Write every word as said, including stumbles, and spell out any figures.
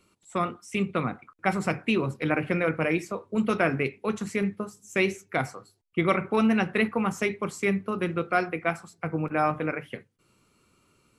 son sintomáticos. Casos activos en la región de Valparaíso, un total de ochocientos seis casos, que corresponden al tres coma seis por ciento del total de casos acumulados de la región.